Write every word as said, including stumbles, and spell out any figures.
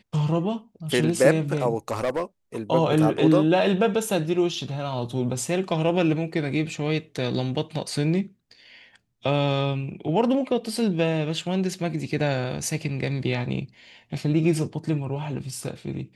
كهربا في عشان لسه جاي في الباب او بالي. الكهرباء، الباب اه بتاع ال... ال... الاوضه. لا الباب بس هديله وش دهان على طول، بس هي الكهرباء اللي ممكن اجيب شوية لمبات ناقصني. أم... وبرضه ممكن اتصل بباشمهندس مجدي كده ساكن جنبي يعني، اخليه يجي يظبط لي المروحة اللي في السقف دي.